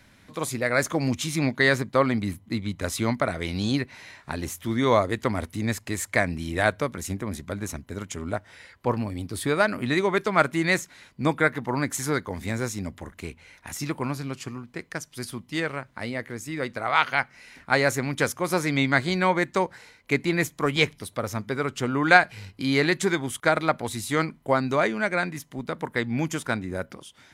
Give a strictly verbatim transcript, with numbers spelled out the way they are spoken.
Y le agradezco muchísimo que haya aceptado la invitación para venir al estudio a Beto Martínez, que es candidato a presidente municipal de San Pedro Cholula por Movimiento Ciudadano. Y le digo Beto Martínez, no creo que por un exceso de confianza, sino porque así lo conocen los cholultecas, pues es su tierra, ahí ha crecido, ahí trabaja, ahí hace muchas cosas. Y me imagino, Beto, que tienes proyectos para San Pedro Cholula, y el hecho de buscar la posición cuando hay una gran disputa, porque hay muchos candidatos,